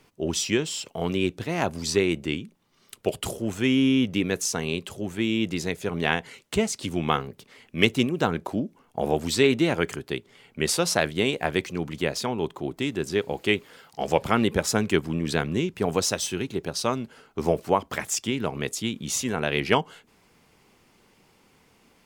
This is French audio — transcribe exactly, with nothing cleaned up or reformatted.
au C I U S, on est prêt à vous aider pour trouver des médecins, trouver des infirmières. Qu'est-ce qui vous manque? Mettez-nous dans le coup, on va vous aider à recruter. Mais ça, ça vient avec une obligation de l'autre côté de dire, OK, on va prendre les personnes que vous nous amenez, puis on va s'assurer que les personnes vont pouvoir pratiquer leur métier ici dans la région.